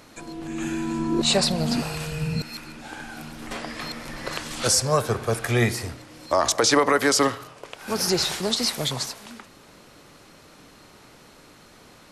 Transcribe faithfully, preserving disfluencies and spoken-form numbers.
Сейчас, минуту. Осмотр подклейте. А, спасибо, профессор. Вот здесь. Подождите, пожалуйста.